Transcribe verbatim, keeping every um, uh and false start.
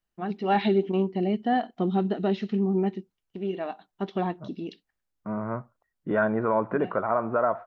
عملت واحد اتنين تلاتة. طب هبدأ بقى أشوف المهمات الكبيرة بقى، هدخل على الكبير. اها. يعني زي ما قلت لك، العالم زرع